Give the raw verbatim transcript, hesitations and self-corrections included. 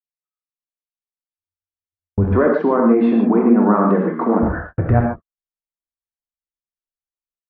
With threats to our nation waiting around every corner, adapt